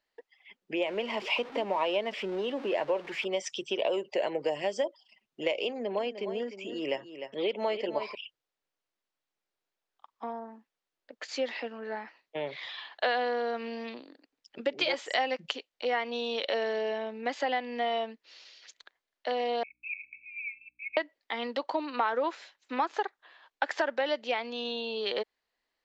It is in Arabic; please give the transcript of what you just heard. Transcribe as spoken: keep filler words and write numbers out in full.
بيعملها في حتة معيّنة في النيل، وبيبقى برضه في ناس كتير أوي بتبقى مجهّزة، لإن مَيّة النيل تقيلة غير مَيّة البحر. آه، كتير حلو ده. إمم. آمم، بدي بس أسألك يعني آآ مثلًا آآ عندكم معروف في مصر أكتر بلد يعني